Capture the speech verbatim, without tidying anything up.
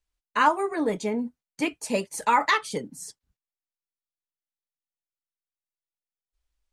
Our religion dictates our actions.